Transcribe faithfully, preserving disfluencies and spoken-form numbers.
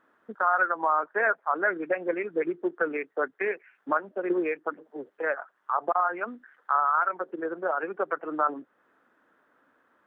காரணமாக பல இடங்களில் வெடிப்புகள் ஏற்பட்டு மண் சரிவு ஏற்படக்கூடிய அபாயம் ஆரம்பத்திலிருந்து அறிவிக்கப்பட்டிருந்தாலும்